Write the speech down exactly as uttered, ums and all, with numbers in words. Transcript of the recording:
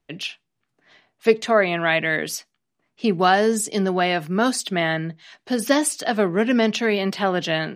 Victorian writers. He was, in the way of most men, possessed of a rudimentary intelligence,